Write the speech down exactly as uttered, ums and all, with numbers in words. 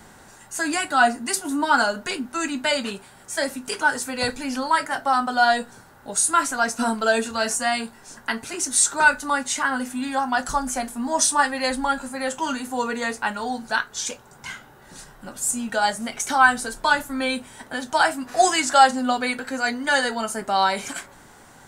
So yeah guys, this was Mana, the big booty baby. So if you did like this video, please like that button below, or smash the like button below, should I say. And please subscribe to my channel if you do like my content for more Smite videos, Minecraft videos, Call of Duty four videos, and all that shit. And I'll see you guys next time, so it's bye from me, and it's bye from all these guys in the lobby, because I know they want to say bye.